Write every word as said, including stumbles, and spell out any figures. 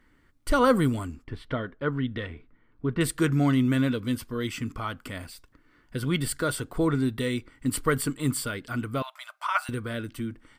Tell everyone to start every day with this Good Morning Minute of Inspiration podcast, as we discuss a quote of the day and spread some insight on developing a positive attitude